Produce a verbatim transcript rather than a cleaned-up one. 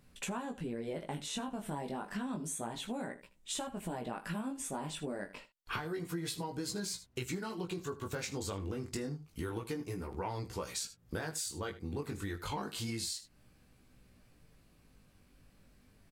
Trial period at shopify.com slash work. Shopify.com slash work. Hiring for your small business? If you're not looking for professionals on LinkedIn, you're looking in the wrong place. That's like looking for your car keys